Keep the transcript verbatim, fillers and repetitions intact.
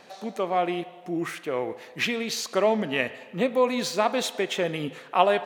putovali púšťou, žili skromne, neboli zabezpečení, ale